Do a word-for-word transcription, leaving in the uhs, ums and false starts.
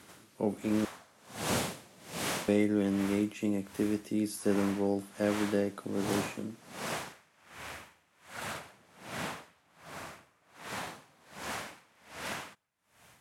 of value and engaging activities that involve everyday conversation.